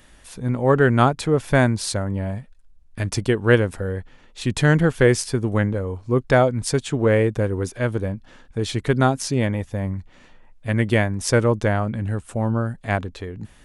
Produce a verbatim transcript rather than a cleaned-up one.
In order not to offend Sonia and to get rid of her, she turned her face to the window, looked out in such a way that it was evident that she could not see anything, and again settled down in her former attitude.